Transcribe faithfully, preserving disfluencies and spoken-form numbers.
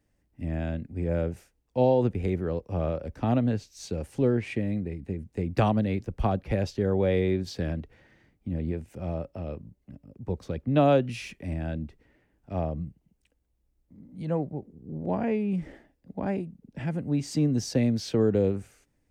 And we have all the behavioral uh, economists uh, flourishing. They, they they dominate the podcast airwaves, and you know you have uh, uh, books like Nudge, and um, you know why why haven't we seen the same sort of